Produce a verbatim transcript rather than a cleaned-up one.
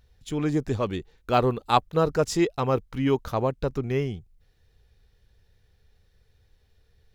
চলে যেতে হবে কারণ আপনার কাছে আমার প্রিয় খাবারটা তো নেই।